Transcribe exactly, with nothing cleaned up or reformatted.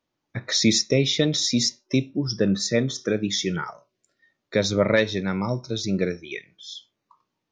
Existeixen sis tipus d'encens tradicional, que es barregen amb altres ingredients.